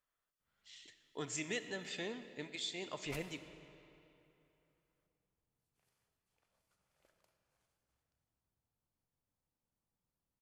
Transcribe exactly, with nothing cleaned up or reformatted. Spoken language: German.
Und sie mitten im Film, im Geschehen, auf ihr Handy.